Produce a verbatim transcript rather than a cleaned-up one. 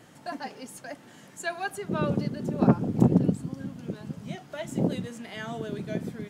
So what's involved in the tour? Can you tell us a little bit about it? Yeah, basically there's an hour where we go through